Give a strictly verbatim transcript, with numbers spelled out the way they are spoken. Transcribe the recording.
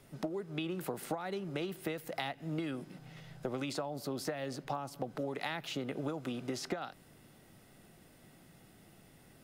board meeting for Friday, May fifth at noon. The release also says possible board action will be discussed.